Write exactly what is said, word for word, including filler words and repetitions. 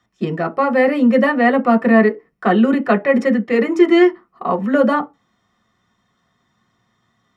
எங்க அப்பா வேற இங்கதான் வேலை பாக்குறாரு. கல்லூரி கட்டடிச்சது தெரிஞ்சது அவ்வளோதான்.